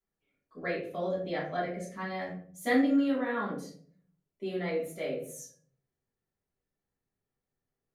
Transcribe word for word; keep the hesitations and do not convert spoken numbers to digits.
Grateful that The Athletic is kinda sending me around the United States.